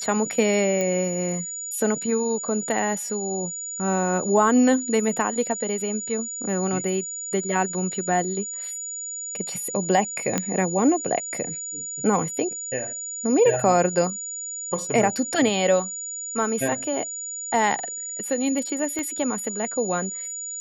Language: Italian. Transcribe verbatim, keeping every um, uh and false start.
Diciamo che sono più con te su eh, One dei Metallica, per esempio, è uno Sì. dei- degli album più belli che ci si- o Black, era One o Black? No, I think, Eh, non mi era- ricordo. forse Era Black. tutto nero, ma mi sa Eh, che eh, sono indecisa se si chiamasse Black o One.